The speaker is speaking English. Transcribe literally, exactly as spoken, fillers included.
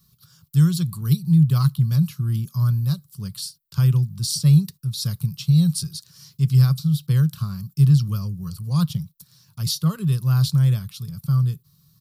There is a great new documentary on Netflix titled The Saint of Second Chances. If you have some spare time, it is well worth watching. I started it last night, actually. I found it